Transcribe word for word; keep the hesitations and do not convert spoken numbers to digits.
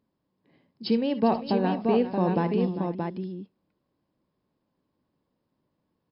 Jimmy bought falafel for Buddy.